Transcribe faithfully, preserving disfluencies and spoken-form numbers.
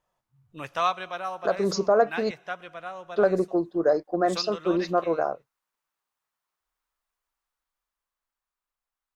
no estaba preparado para la principal eso, nadie está preparado para l'agricultura i comença el turisme rural.